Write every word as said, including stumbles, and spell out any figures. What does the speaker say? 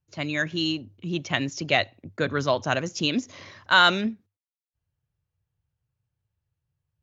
tenure, he he tends to get good results out of his teams. Um,